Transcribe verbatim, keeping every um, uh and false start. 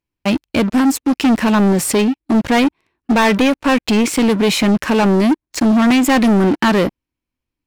advance booking खालामनोसै ओमफ्राय birthday party celebration खालामनो सोंहरनाय जादोंमोन आरो